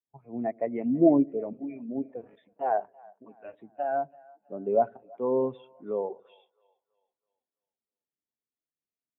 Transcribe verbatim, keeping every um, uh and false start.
Es una calle muy, pero muy, muy transitada, muy transitada, donde bajan todos los